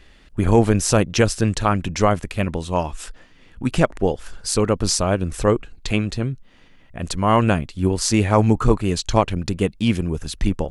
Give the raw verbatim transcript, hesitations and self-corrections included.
We hove in sight just in time to drive the cannibals off. We kept Wolf, sewed up his side and throat, tamed him, and tomorrow night you will see how Mukoki has taught him to get even with his people.